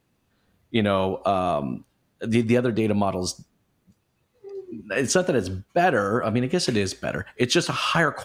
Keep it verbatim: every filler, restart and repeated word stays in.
you know, um, the, the other data models, it's not that it's better. I mean, I guess it is better. It's just a higher